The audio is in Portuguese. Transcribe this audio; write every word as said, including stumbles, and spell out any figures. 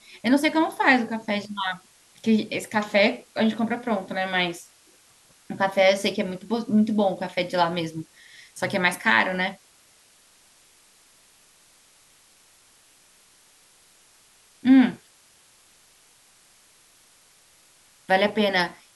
Eu não sei como faz o café de lá, porque esse café a gente compra pronto, né? Mas o café eu sei que é muito, bo- muito bom, o café de lá mesmo. Só que é mais caro, né? Hum, vale a pena.